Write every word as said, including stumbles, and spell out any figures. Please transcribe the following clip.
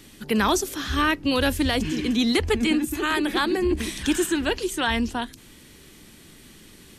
genauso verhaken oder vielleicht in die Lippe den Zahn rammen? Geht es denn wirklich so einfach?